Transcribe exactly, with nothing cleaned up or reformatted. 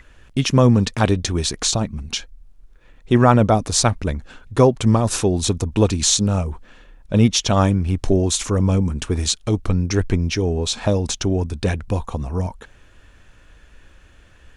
Each moment added to his excitement. He ran about the sapling, gulped mouthfuls of the bloody snow, and each time he paused for a moment with his open, dripping jaws held toward the dead buck on the rock.